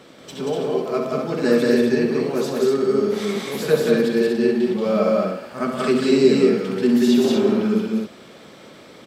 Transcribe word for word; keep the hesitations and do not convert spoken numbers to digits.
Justement, à propos de la F D D, comment est-ce que le concept de la F D D doit imprégner toutes les missions de